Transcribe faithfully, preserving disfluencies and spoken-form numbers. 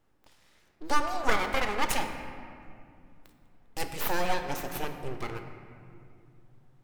Domingo a la tarde-noche, episodio de sección internet.